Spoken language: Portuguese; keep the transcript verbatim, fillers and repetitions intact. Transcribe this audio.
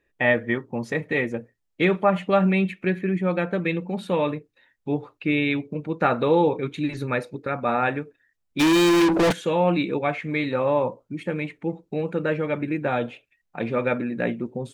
É, viu? Com certeza. Eu particularmente prefiro jogar também no console, porque o computador eu utilizo mais para o trabalho e o console eu acho melhor justamente por conta da jogabilidade. A jogabilidade do console